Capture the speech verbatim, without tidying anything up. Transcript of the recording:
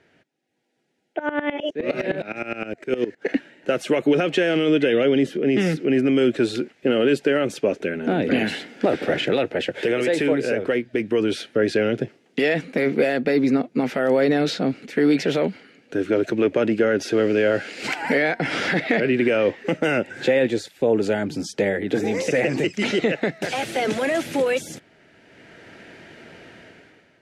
Bye. Ah, cool. That's rock. We'll have Jay on another day, right? When he's when he's mm. when he's in the mood, because you know it is they're on the spot there now. Oh, yeah. A lot of pressure. A lot of pressure. They're going to be two uh, great big brothers very soon, aren't they? Yeah, they've uh, baby's not not far away now, so three weeks or so. They've got a couple of bodyguards, whoever they are. Yeah. Ready to go. Jay will just fold his arms and stare. He doesn't even say anything. Yeah. F M one oh four